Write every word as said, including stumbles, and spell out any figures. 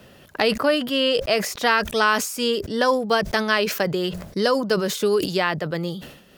ꯑꯩꯈꯣꯏꯒꯤ ꯑꯦꯛꯁꯇ꯭ꯔꯥ ꯀ꯭ꯂꯥꯁꯁꯤ ꯂꯧꯕ ꯇꯉꯥꯏ ꯐꯗꯦ, ꯂꯧꯗꯕꯁꯨ ꯌꯥꯗꯕꯅꯤ꯫